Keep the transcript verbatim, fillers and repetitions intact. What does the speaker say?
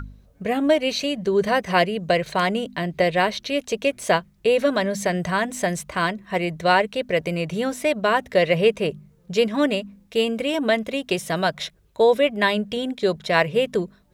ब्रह्मऋषि दूधाधारी बर्फानी अंतर्राष्ट्रीय चिकित्सा एवं अनुसंधान संस्थान हरिद्वार के प्रतिनिधियों से बात कर रहे थे, जिन्होंने केंद्रीय मंत्री के समक्ष कोविड नाइनटीन के उपचार हेतु